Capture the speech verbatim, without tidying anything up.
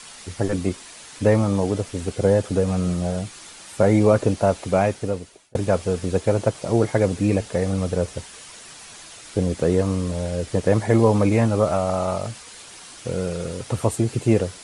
الحاجات دي دايما موجودة في الذكريات، ودايما آه، في أي وقت أنت بتبقى قاعد كده بترجع بذاكرتك، أول حاجة بتجيلك أيام المدرسة. كانت أيام آه، كانت أيام حلوة ومليانة بقى آه، تفاصيل كتيرة.